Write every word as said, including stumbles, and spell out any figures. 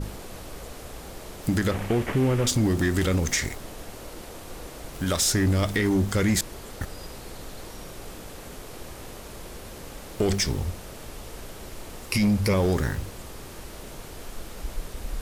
De las ocho a las nueve de la noche. La cena eucarística. ocho. Quinta hora.